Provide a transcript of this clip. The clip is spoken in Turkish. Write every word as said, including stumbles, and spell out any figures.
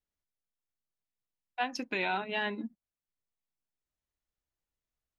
Bence de ya yani.